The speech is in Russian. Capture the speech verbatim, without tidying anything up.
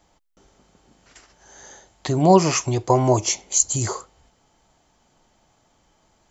ты можешь мне помочь стих